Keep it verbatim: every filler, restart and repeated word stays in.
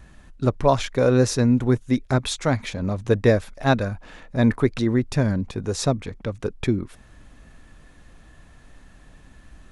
Laploshka listened with the abstraction of the deaf adder, and quickly returned to the subject of the tooth.